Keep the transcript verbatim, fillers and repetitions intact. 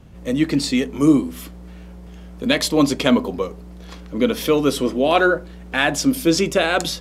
and you can see it move. The next one's a chemical boat. I'm going to fill this with water, add some fizzy tabs,